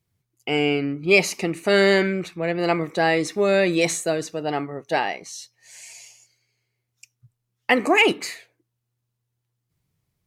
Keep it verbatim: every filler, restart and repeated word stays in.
And yes, confirmed, whatever the number of days were, yes, those were the number of days. And great.